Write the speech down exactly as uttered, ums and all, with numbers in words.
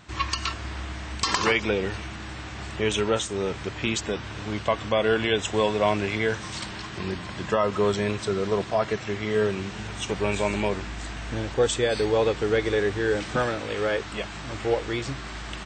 regulator. Here's the rest of the, the piece that we talked about earlier. It's welded onto here, and the, the drive goes into the little pocket through here, and that's what runs on the motor. And of course you had to weld up the regulator here permanently, right? Yeah. And for what reason?